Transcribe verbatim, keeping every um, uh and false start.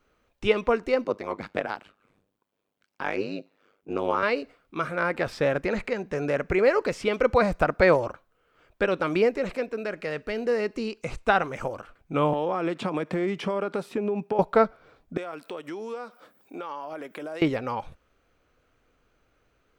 Tiempo al tiempo, tengo que esperar. Ahí no hay más nada que hacer. Tienes que entender, primero, que siempre puedes estar peor. Pero también tienes que entender que depende de ti estar mejor. No, vale, chamo, este bicho ahora está haciendo un podcast de autoayuda. No, vale, que ladilla, no.